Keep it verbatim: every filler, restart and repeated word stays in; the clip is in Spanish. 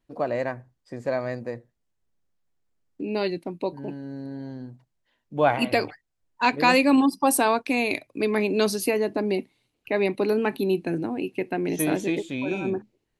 cuál era, sinceramente. No, yo tampoco. Mm, Y te- bueno, acá, dime. digamos, pasaba que, me imagino, no sé si allá también, que habían pues las maquinitas, ¿no? Y que también Sí, estaba ese sí, que fueron a sí.